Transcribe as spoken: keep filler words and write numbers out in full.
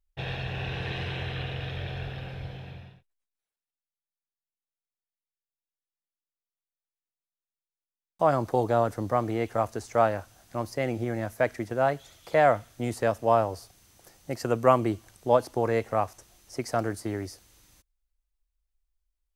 Hi, I'm Paul Goward from Brumby Aircraft Australia, and I'm standing here in our factory today, Cowra, New South Wales, next to the Brumby Light Sport Aircraft six hundred series.